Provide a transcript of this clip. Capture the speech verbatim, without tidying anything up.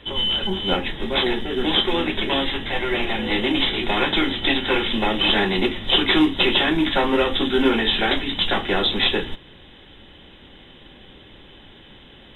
Moskova'daki bazı terör eylemlerinin istihbarat örgütleri tarafından düzenlenip suçun Çeçen insanlara atıldığını öne süren bir kitap yazmıştı.